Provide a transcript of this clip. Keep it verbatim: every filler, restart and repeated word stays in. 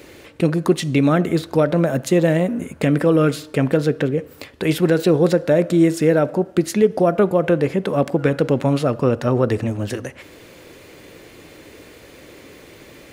क्योंकि कुछ डिमांड इस क्वार्टर में अच्छे रहे हैं केमिकल और केमिकल सेक्टर के, तो इस वजह से हो सकता है कि ये शेयर आपको पिछले क्वार्टर क्वार्टर देखें तो आपको बेहतर परफॉर्मेंस आपको रहता हुआ देखने को मिल सकता है।